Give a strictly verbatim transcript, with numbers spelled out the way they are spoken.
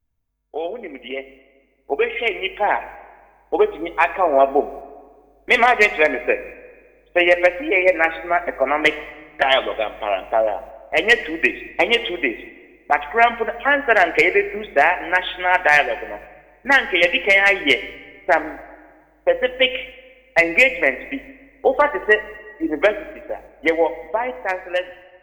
o hu nimdie obehwe nipa a obetumi aka ho abom me ma je tire me se se ye pesi ye national economic dialogue and parantala enye two days enye two days but cramp answer and ke be do that national dialogue no na nke ye dikan aye some specific engagement be over to say universities ye wo vice chancellors